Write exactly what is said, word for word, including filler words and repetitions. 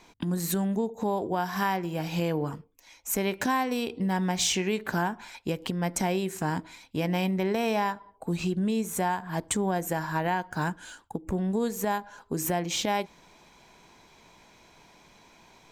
mzunguko wa hali ya hewa. Serikali na mashirika ya kimataifa yanaendelea kuhimiza hatua za haraka kupunguza uzalishaji